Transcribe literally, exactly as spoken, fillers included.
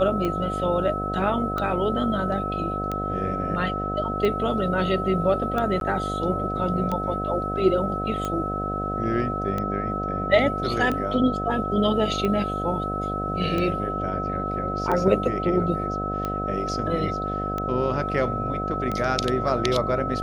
agora mesmo, essa hora tá um calor danado aqui. É, né? Mas não tem problema, a gente bota pra dentro a sopa, o caldo de mocotó, o pirão, o que for. Eu entendo, eu entendo. É, tu, sabe, tu não sabe, o nordestino é forte, guerreiro. É verdade, Raquel, você aguenta tudo. Mesmo. É isso mesmo. É. Ô, Raquel, muito obrigado aí, valeu. Agora minha